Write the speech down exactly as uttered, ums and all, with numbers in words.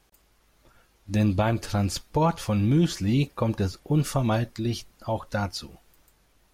Denn beim Transport von Müsli kommt es unvermeidlich auch dazu.